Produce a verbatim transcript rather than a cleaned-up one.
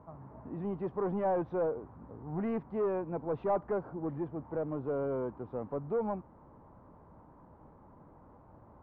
Извините, испражняются в лифте, на площадках, вот здесь вот прямо за, это самое, под домом.